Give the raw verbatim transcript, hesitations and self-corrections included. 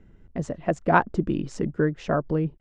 As it has got to be, said Griggs sharply.